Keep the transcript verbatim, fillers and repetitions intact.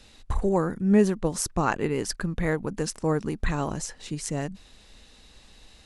poor, miserable spot it is compared with this lordly palace," she said.